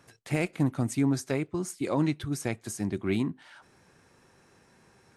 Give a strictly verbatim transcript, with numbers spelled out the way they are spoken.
tech and consumer staples, the only two sectors in the green.